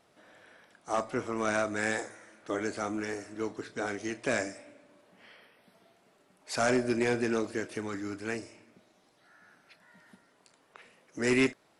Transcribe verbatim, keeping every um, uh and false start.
आपने फरमाया मैं तुहाडे सामने जो कुछ बयान किया है सारी दुनिया के लोग इत्थे मौजूद नहीं, मेरी